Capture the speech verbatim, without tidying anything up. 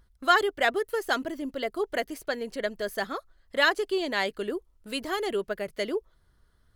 వారు ప్రభుత్వ సంప్రదింపులకు ప్రతిస్పందించడంతో సహా, రాజకీయ నాయకులు, విధాన రూపకర్తలు,